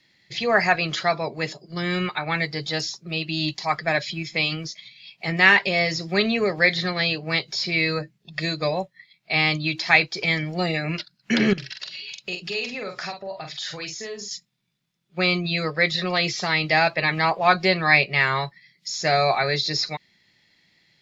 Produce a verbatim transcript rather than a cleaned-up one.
If you are having trouble with Loom, I wanted to just maybe talk about a few things. And that is, when you originally went to Google and you typed in Loom, it gave you a couple of choices when you originally signed up. And I'm not logged in right now, so I was just